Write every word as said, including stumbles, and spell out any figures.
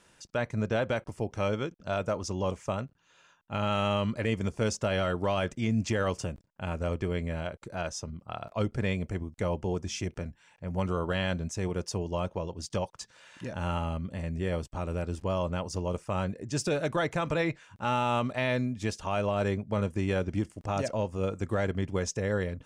back in the day, back before COVID. Uh, that was a lot of fun. Um, and even the first day I arrived in Geraldton, uh, they were doing uh, uh, some uh, opening, and people could go aboard the ship and, and wander around and see what it's all like while it was docked. Yeah. Um, and yeah, I was part of that as well, and that was a lot of fun. Just a, a great company, um, and just highlighting one of the uh, the beautiful parts yeah. of the, the greater Midwest area. And